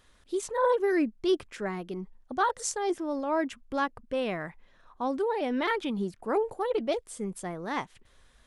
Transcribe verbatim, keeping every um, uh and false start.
He's not a very big dragon, about the size of a large black bear, although I imagine he's grown quite a bit since I left.